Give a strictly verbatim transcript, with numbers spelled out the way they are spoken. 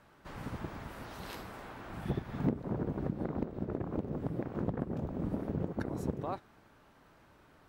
Красота.